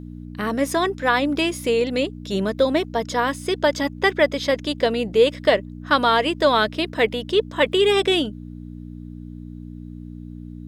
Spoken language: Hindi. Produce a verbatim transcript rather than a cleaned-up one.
अमेज़न प्राइम डे सेल में कीमतों में पचास से पचहत्तर प्रतिशत की कमी देखकर हमारी तो आँखें फटी की फटी रह गईं।